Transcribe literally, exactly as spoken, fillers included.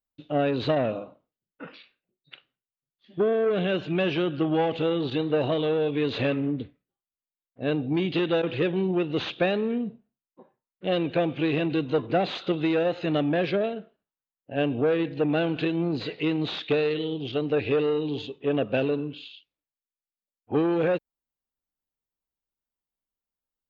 Isaiah. Who hath measured the waters in the hollow of his hand, and meted out heaven with the span, and comprehended the dust of the earth in a measure, and weighed the mountains in scales, and the hills in a balance? Who hath